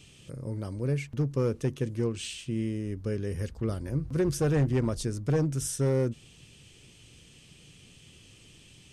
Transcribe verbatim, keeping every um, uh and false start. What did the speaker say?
Ogna Mureș, după Take Care Girl și Băile Herculane. Vrem să reînviem acest brand, să